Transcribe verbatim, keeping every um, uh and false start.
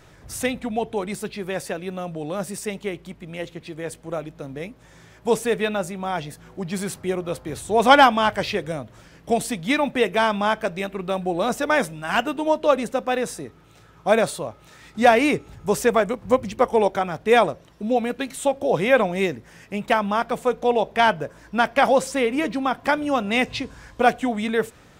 sem que o motorista estivesse ali na ambulância e sem que a equipe médica estivesse por ali também. Você vê nas imagens o desespero das pessoas. Olha a maca chegando. Conseguiram pegar a maca dentro da ambulância, mas nada do motorista aparecer. Olha só. E aí, você vai ver, vou pedir para colocar na tela o momento em que socorreram ele, em que a maca foi colocada na carroceria de uma caminhonete para que o Willer